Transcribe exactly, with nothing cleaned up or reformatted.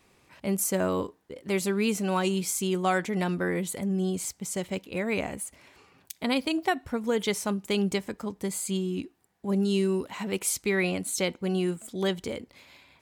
And so there's a reason why you see larger numbers in these specific areas. And I think that privilege is something difficult to see when you have experienced it, when you've lived it.